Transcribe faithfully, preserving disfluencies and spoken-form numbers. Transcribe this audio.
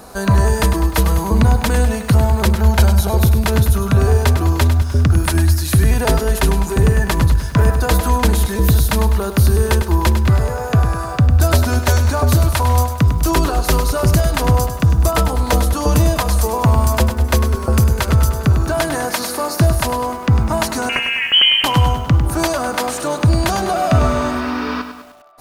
zweihundert Milligramm im Blut, ansonsten bist du leblos. Bewegst dich wieder Richtung Venus. Babe, dass du mich liebst, ist nur Placebo. Das Glück in Kapselform, du lass los aus der Not. Warum machst du dir was vor? Dein Herz ist fast davor, aus keinem für ein paar Stunden allein.